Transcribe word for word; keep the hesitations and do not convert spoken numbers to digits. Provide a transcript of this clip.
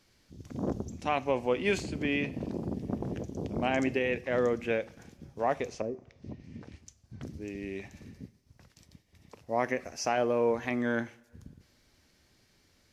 top of what used to be the Miami-Dade Aerojet rocket site. The rocket silo hangar